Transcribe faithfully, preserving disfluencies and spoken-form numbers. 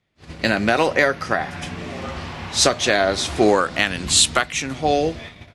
in a metal aircraft, such as for an inspection hole